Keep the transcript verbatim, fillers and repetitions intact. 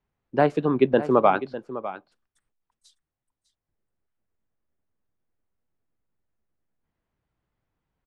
ده هيفيدهم جدا فيما بعد جدا فيما بعد